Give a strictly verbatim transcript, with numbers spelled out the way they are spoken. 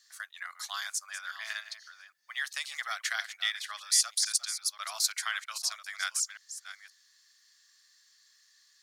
different, you know, clients on the other end. When you're thinking about tracking data through all those subsystems, but also trying to build something that's